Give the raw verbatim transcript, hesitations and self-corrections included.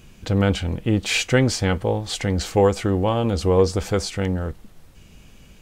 to mention, each string sample, strings four through one, as well as the fifth string, are